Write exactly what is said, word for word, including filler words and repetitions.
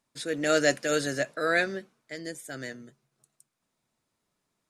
would know that those are the Urim and the Thummim.